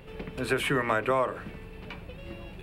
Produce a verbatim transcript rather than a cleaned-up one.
As if she were my daughter.